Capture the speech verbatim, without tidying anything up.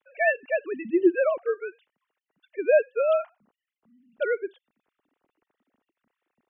guess, guess we didn't do that on purpose. Because that's, uh, I don't know if it's